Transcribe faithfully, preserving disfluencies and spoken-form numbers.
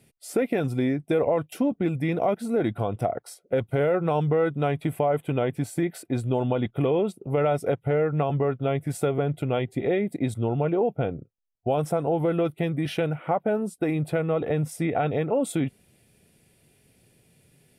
Secondly, there are two built-in auxiliary contacts. A pair numbered ninety-five to ninety-six is normally closed, whereas a pair numbered ninety-seven to ninety-eight is normally open. Once an overload condition happens, the internal N C and N O switch